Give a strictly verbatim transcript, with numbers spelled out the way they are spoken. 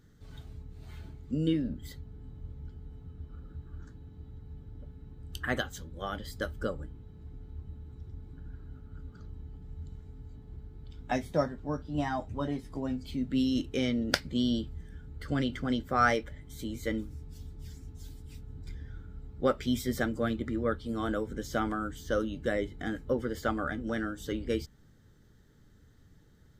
news. I got a lot of stuff going. I started working out what is going to be in the twenty twenty-five season. What pieces I'm going to be working on over the summer, so you guys, uh, over the summer and winter, so you guys